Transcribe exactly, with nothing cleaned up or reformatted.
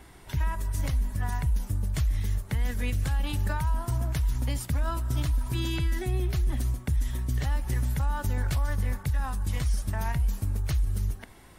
Everybody got this broken feeling, like their father or their dog just died.